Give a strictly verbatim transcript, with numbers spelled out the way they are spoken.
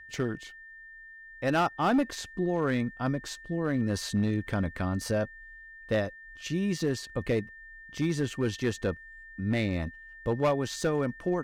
church. And I, I'm exploring, I'm exploring this new kind of concept that Jesus, okay, Jesus was just a man, but what was so important